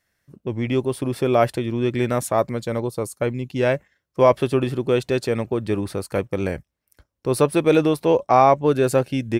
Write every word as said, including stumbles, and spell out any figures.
तो वीडियो को शुरू से लास्ट तक जरूर देख लेना। साथ में चैनल को सब्सक्राइब नहीं किया है तो आपसे छोटी सी रिक्वेस्ट है, चैनल को जरूर सब्सक्राइब कर लें। तो सबसे पहले दोस्तों आप जैसा कि